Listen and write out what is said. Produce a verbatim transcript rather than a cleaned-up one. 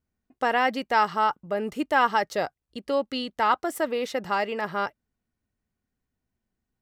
पराजिताः, बन्धिताः च, इतोपि तापसवेषधारिणः